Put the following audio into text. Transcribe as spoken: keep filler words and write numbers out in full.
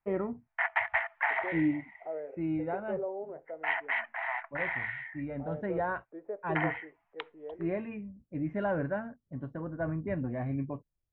Pero, si, a ver, si gana... Solo uno está mintiendo. Por eso, si entonces, ver, ya... Al, que si, que si él, si él y, y dice la verdad, entonces vos te estás mintiendo, ya es el impostor.